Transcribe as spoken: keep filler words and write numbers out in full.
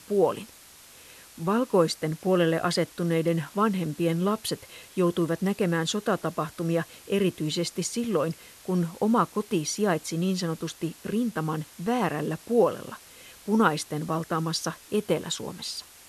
puolin. Valkoisten puolelle asettuneiden vanhempien lapset joutuivat näkemään sotatapahtumia erityisesti silloin, kun oma koti sijaitsi niin sanotusti rintaman väärällä puolella, punaisten valtaamassa Etelä-Suomessa.